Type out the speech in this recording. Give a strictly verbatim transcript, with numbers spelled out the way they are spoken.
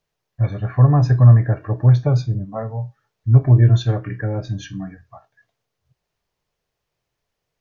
Las reformas económicas propuestas, sin embargo, no pudieron ser aplicadas en su mayor parte.